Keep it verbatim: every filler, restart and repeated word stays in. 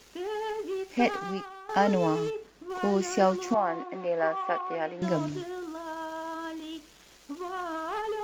Hedwig Anwar Ko Xiaochuan Nela Satyalingam